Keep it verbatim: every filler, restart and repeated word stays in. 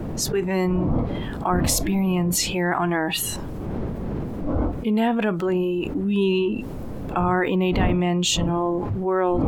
is within our experience here on Earth. Inevitably, we are in a dimensional world